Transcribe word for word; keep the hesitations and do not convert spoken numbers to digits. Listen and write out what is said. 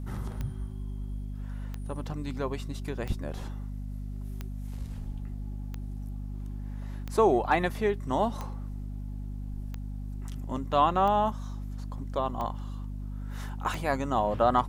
Damit haben die, glaube ich, nicht gerechnet. So, eine fehlt noch. Und danach... Was kommt danach? Ach ja, genau. Danach